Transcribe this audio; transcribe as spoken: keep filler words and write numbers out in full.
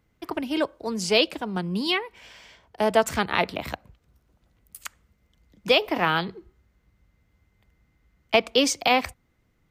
op een hele onzekere manier uh, dat gaan uitleggen. Denk eraan, het is echt